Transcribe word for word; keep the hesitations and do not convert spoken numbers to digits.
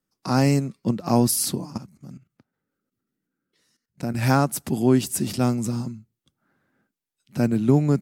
ein- und auszuatmen. Dein Herz beruhigt sich langsam. Deine Lunge